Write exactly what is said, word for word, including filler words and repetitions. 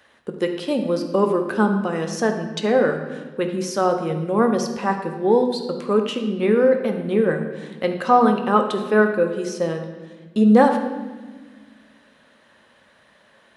But the king was overcome by a sudden terror when he saw the enormous pack of wolves approaching nearer and nearer, and calling out to Ferko, he said, "Enough!